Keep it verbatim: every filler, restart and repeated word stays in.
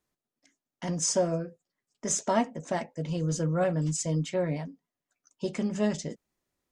And so, despite the fact that he was a Roman centurion, he converted.